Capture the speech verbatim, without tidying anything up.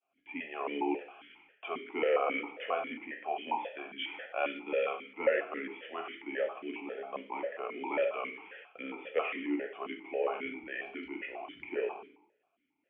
took uh, twenty people hostage and uh, very, very swiftly, unfortunately, unlike uh, Moleda, and the special unit were deployed and the individual was killed.